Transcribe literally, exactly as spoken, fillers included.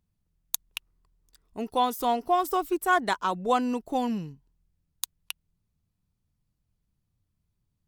Nkɔnsɔnkɔnsɔn fitaa da aboa no kɔn mu.